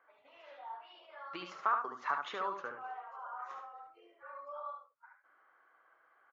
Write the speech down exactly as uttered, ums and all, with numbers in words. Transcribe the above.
These families have children.